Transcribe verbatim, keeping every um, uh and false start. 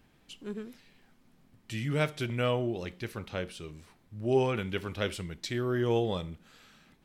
Mm-hmm. Do you have to know like different types of wood and different types of material and